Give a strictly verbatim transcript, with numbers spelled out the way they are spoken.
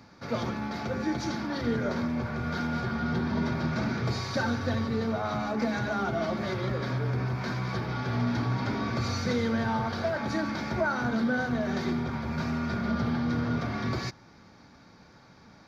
The future's near. Gotta take it all, get out of here. See me off, that's just fine a minute.